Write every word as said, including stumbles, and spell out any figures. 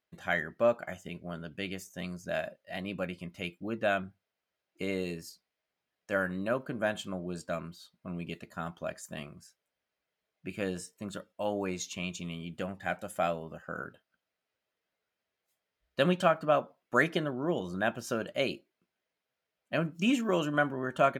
entire book. I think one of the biggest things that anybody can take with them is there are no conventional wisdoms when we get to complex things, because things are always changing and you don't have to follow the herd. Then we talked about breaking the rules in episode eight. And these rules, remember, we were talking